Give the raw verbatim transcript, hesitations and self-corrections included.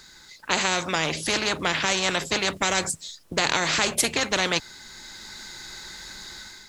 I have my affiliate, my high-end affiliate products that are high ticket that I make.